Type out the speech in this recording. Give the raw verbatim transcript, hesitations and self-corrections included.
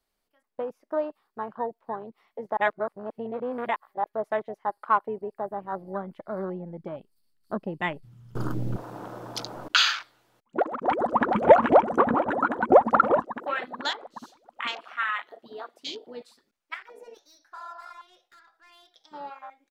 Basically, my whole point is that working at Tinarino, plus I just have coffee because I have lunch early in the day. Okay, bye. For lunch, I've had a B L T, which that is an E. coli outbreak, and